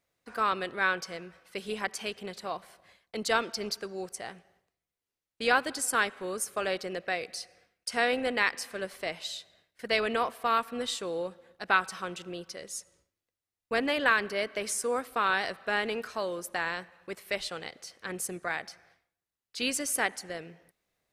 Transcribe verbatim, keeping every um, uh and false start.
the garment round him, for he had taken it off, and jumped into the water. The other disciples followed in the boat, towing the net full of fish, for they were not far from the shore, about a hundred meters. When they landed, they saw a fire of burning coals there with fish on it and some bread. Jesus said to them,